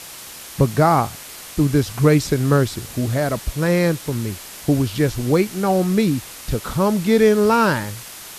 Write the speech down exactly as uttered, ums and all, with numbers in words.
But God, through this grace and mercy, who had a plan for me, who was just waiting on me to come get in line